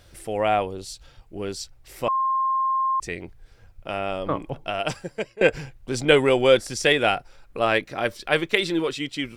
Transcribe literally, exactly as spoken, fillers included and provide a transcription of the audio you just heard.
four hours was f***ing. Um, oh. uh, there's no real words to say that. Like I've I've occasionally watched YouTube